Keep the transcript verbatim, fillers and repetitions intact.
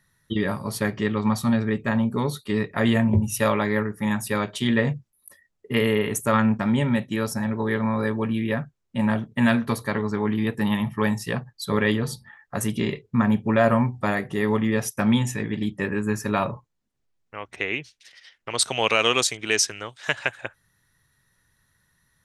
Y, o sea que los masones británicos que habían iniciado la guerra y financiado a Chile eh, estaban también metidos en el gobierno de Bolivia, en, al- en altos cargos de Bolivia, tenían influencia sobre ellos, así que manipularon para que Bolivia también se debilite desde ese lado. Ok. Vamos como raros los ingleses, ¿no?